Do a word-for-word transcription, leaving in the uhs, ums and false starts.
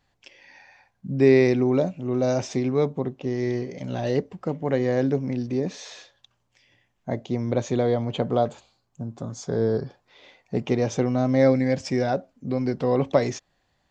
De Lula, Lula da Silva, porque en la época por allá del dos mil diez, aquí en Brasil había mucha plata. Entonces, él quería hacer una mega universidad donde todos los países